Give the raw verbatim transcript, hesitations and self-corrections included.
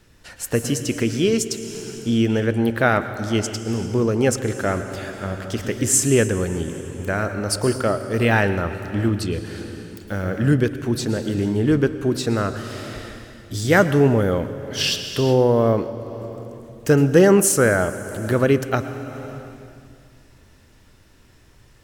Статистика есть, и наверняка есть, ну, было несколько а, каких-то исследований, да, насколько реально люди а, любят Путина или не любят Путина. Я думаю, что тенденция говорит о